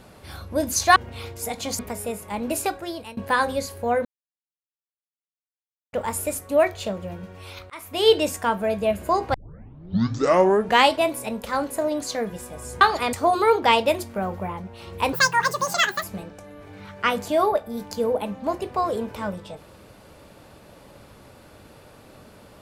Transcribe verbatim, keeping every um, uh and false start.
with structures such as emphasis on discipline and values formed to assist your children as they discover their full potential with our guidance and counseling services, and homeroom guidance program, and psychoeducational assessment, I Q, E Q, and multiple intelligence.